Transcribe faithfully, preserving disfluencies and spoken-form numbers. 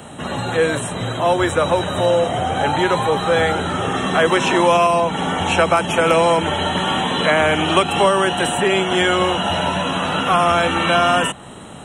is always a hopeful and beautiful thing. I wish you all Shabbat Shalom and look forward to seeing you on uh,